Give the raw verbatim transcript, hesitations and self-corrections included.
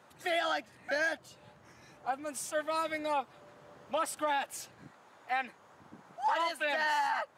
Felix, bitch! I've been surviving uh, muskrats and what dolphins. Is that?